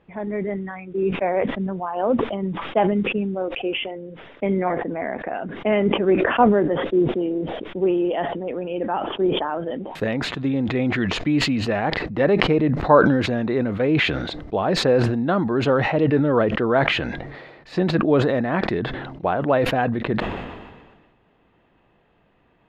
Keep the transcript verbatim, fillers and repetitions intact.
one hundred ninety ferrets in the wild in seventeen locations in North America. And to recover the species, we estimate we need about three thousand. Thanks to the Endangered Species Act, dedicated partners and innovations, Bly says the numbers are headed in the right direction. Since it was enacted, wildlife advocates